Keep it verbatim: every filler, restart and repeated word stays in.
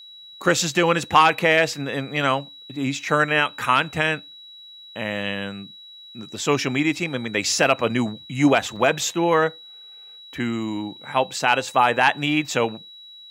Chris is doing his podcast, and, and you know, he's churning out content. And the social media team, I mean, they set up a new U S web store to help satisfy that need. So